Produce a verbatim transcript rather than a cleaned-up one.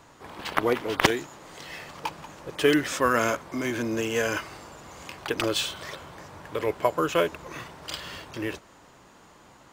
weight will do. A tool for uh, moving the, uh, getting those little poppers out. You need